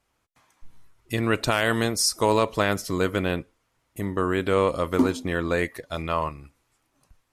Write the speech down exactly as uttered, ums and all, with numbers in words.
In retirement, Scola plans to live in Imberido, a village near Lake Annone.